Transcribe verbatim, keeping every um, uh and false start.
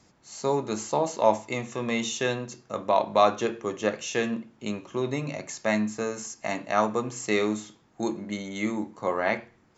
So the source of information about budget projection, including expenses and album sales, would be you, correct?